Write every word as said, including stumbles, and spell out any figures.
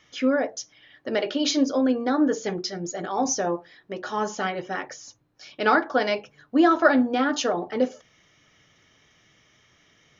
cure it. The medications only numb the symptoms and also may cause side effects. In our clinic, we offer a natural and effective